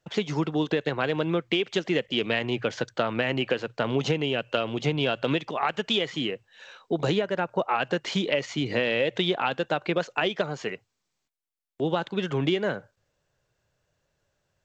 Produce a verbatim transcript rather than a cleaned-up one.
आपसे झूठ बोलते रहते हैं, हमारे मन में वो टेप चलती रहती है, मैं नहीं कर सकता, मैं नहीं कर सकता, मुझे नहीं आता, मुझे नहीं आता, मेरी को आदत ही ऐसी है। ओ भई अगर आपको आदत ही ऐसी है, तो ये आदत आपके पास आई कहाँ से? वो बात को भी तो ढूँढिए ना।